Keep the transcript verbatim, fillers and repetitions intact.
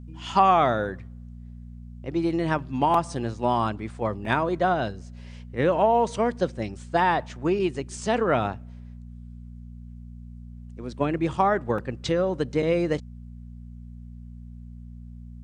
hard. Maybe he didn't have moss in his lawn before. Now he does. All sorts of things, thatch, weeds, et cetera. It was going to be hard work until the day that